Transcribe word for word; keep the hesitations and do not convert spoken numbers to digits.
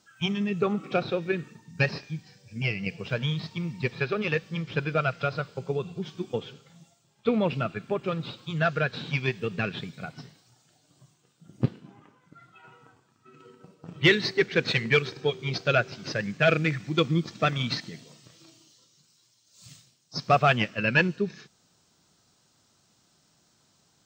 Inny dom wczasowy Beskid w Mielnie Koszalińskim, gdzie w sezonie letnim przebywa na wczasach około dwustu osób. Tu można wypocząć i nabrać siły do dalszej pracy. Bielskie Przedsiębiorstwo Instalacji Sanitarnych Budownictwa Miejskiego. Spawanie elementów,